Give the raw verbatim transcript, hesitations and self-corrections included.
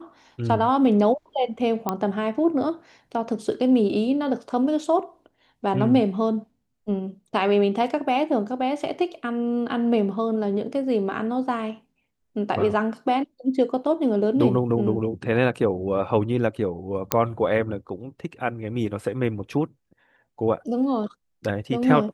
Sau Ừ. đó mình nấu lên thêm khoảng tầm hai phút nữa cho thực sự cái mì ý nó được thấm với cái sốt và nó Ừ. mềm hơn. Ừ. Tại vì mình thấy các bé thường các bé sẽ thích ăn ăn mềm hơn là những cái gì mà ăn nó dai. Ừ. Tại vì Vâng. răng các bé cũng chưa có tốt như người lớn Đúng mình. đúng đúng Ừ. đúng đúng, thế nên là kiểu ờ, hầu như là kiểu ờ, con của em là cũng thích ăn cái mì nó sẽ mềm một chút cô ạ. Đúng rồi, Đấy thì đúng theo rồi.